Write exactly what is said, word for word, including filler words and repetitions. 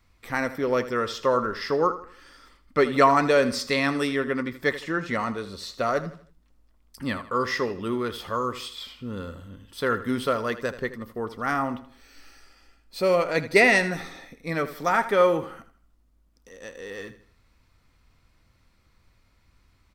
kind of feel like they're a starter short. But Yonda and Stanley are going to be fixtures. Yonda's a stud. You know, Urschel, Lewis, Hurst, uh, Saragusa. I like that pick in the fourth round. So, again, you know, Flacco, uh,